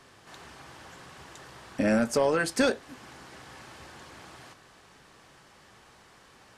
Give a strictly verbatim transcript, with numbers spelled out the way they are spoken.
And that's all there is to it.